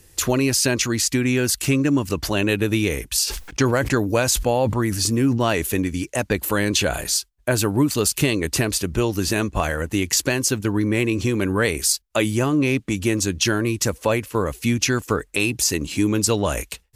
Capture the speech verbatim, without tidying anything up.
twentieth Century Studios' Kingdom of the Planet of the Apes. Director Wes Ball breathes new life into the epic franchise. As a ruthless king attempts to build his empire at the expense of the remaining human race, a young ape begins a journey to fight for a future for apes and humans alike.